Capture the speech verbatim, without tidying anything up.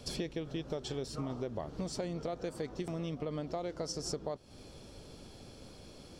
fie cheltuite acele sume de bani. Nu s-a intrat efectiv în implementare ca să se poată